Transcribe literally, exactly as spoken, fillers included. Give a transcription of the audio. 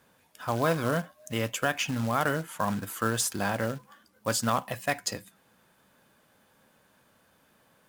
However, the attraction water from the first ladder was not effective.